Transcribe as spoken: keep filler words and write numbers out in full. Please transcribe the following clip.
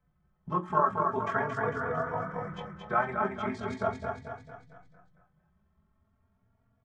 Look for our Google Translator at our homepage, dining with jesus dot net.